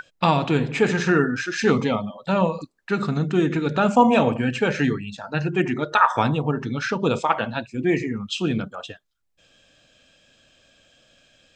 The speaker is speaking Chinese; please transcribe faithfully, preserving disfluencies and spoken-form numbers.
啊，对，确实是是是有这样的，但这可能对这个单方面，我觉得确实有影响，但是对整个大环境或者整个社会的发展，它绝对是一种促进的表现。